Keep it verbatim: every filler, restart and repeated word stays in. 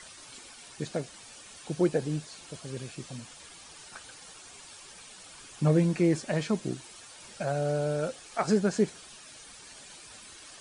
Když tak kupujte víc, to se vyřeší tomu. Novinky z e-shopu. E, asi jste si